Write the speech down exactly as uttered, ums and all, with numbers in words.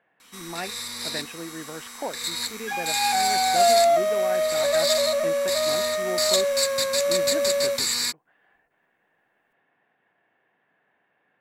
he might eventually reverse course. He tweeted that if Congress doesn't legalize DACA in six months, he will, quote, revisit this issue.